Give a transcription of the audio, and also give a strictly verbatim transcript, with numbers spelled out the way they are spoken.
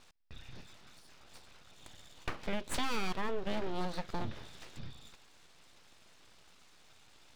включи эр энд би музыку